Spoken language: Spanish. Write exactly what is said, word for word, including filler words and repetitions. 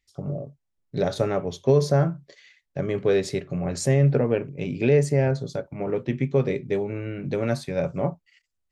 como la zona boscosa. También puedes ir como al centro, ver iglesias, o sea, como lo típico de, de, un, de una ciudad, ¿no?